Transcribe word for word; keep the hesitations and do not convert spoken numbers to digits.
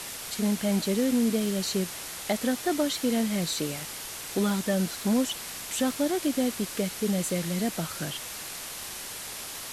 Kişinin pencere önünde eğleşip etrafta baş verən hər şeyə, qulaqdan tutmuş uşaqlara qədər diqqətli nəzərlərə baxır.